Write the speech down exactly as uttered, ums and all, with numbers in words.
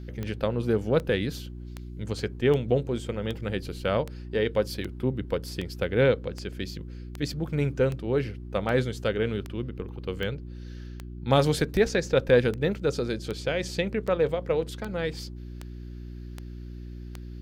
marketing digital nos levou até isso, em você ter um bom posicionamento na rede social, e aí pode ser YouTube, pode ser Instagram, pode ser Facebook. Facebook nem tanto hoje, tá mais no Instagram e no YouTube, pelo que eu tô vendo. Mas você ter essa estratégia dentro dessas redes sociais sempre para levar para outros canais.